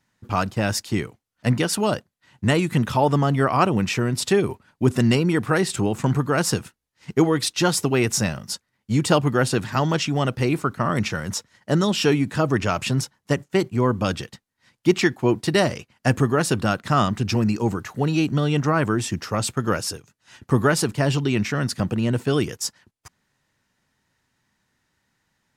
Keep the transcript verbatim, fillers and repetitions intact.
podcast queue. And guess what? Now you can call them on your auto insurance too with the Name Your Price tool from Progressive. It works just the way it sounds. You tell Progressive how much you want to pay for car insurance, and they'll show you coverage options that fit your budget. Get your quote today at Progressive dot com to join the over twenty-eight million drivers who trust Progressive. Progressive Casualty Insurance Company and Affiliates.